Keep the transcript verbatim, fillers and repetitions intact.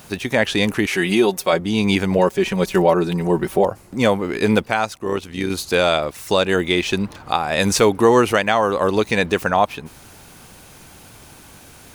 that you can actually increase your yields by being even more efficient with your water than you were before. You know, in the past, growers have used uh, flood irrigation, uh, and so growers right now are, are looking at different options.